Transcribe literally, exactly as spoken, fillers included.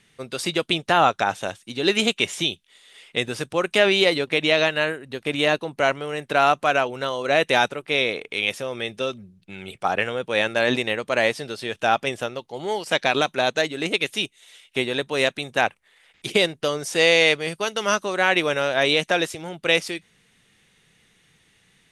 Entonces yo pintaba casas y yo le dije que sí. Entonces, porque había, yo quería ganar, yo quería comprarme una entrada para una obra de teatro que en ese momento mis padres no me podían dar el dinero para eso, entonces yo estaba pensando cómo sacar la plata y yo le dije que sí, que yo le podía pintar. Y entonces me dijo, ¿cuánto me vas a cobrar? Y bueno, ahí establecimos un precio